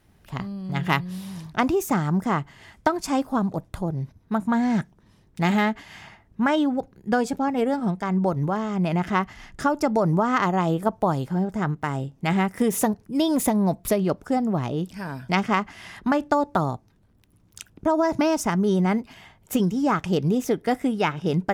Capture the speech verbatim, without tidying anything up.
ค่ะนะคะอันที่สามค่ะต้องใช้ความอดทนมากๆนะคะไม่โดยเฉพาะในเรื่องของการบ่นว่าเนี่ยนะคะเขาจะบ่นว่าอะไรก็ปล่อยเขาทำไปนะคะคือนิ่งสงบสยบเคลื่อนไหวนะคะไม่โต้ตอบเพราะว่าแม่สามีนั้นสิ่งที่อยากเห็นที่สุดก็คืออยากเห็นป